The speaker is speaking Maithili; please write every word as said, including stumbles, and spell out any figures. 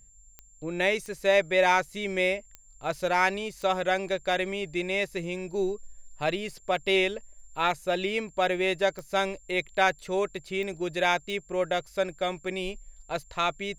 उन्नैस सए बेरासीमे, असरानी सह रङ्गकर्मी दिनेश हिंगू, हरीश पटेल आ सलीम परवेजक सङ्ग एकटा छोटछीन गुजराती प्रोडक्शन कम्पनी स्थापित कयलनि।